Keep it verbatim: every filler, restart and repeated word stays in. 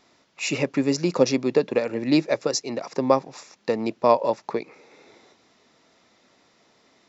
she had previously contributed to the relief efforts in the aftermath of the Nepal earthquake